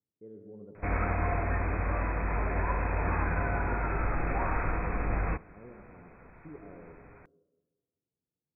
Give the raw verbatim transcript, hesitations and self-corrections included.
It is one of the... two hours.